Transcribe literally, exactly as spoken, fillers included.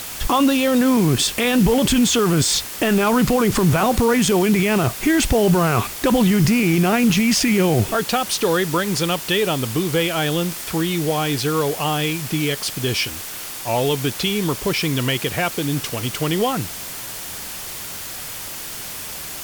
on-the-air news and bulletin service. And now reporting from Valparaiso, Indiana, here's Paul Brown, W D nine G C O. Our top story brings an update on the Bouvet Island three Y zero I D expedition. All of the team are pushing to make it happen in twenty twenty-one.